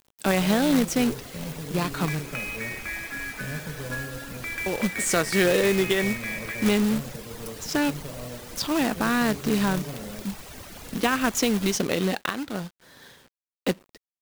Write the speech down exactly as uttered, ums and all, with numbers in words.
Og jeg havde egentlig tænkt, jeg kommer. Åh, oh, så søger jeg ind igen. Men så tror jeg bare, at det har... Jeg har tænkt ligesom alle andre, at